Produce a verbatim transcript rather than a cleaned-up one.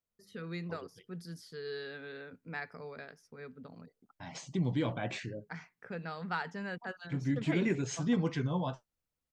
支持 操作 Windows，系。不支持 macOS，我也不懂为什么。哎，Steam 比较白痴，哎，可能吧，真的，它的就比适举个例子配挺不好。，Steam 只能往